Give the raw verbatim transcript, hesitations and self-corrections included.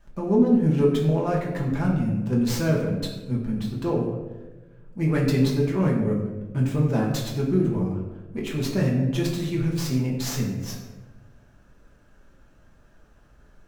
A woman who looked more like a companion than a servant opened the door. We went into the drawing room, and from that to the boudoir, which was then just as you have seen it since.